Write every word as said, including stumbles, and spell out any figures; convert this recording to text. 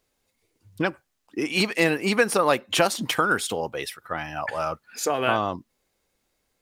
Yep. Even and even so, like Justin Turner stole a base for crying out loud. Saw that. Um,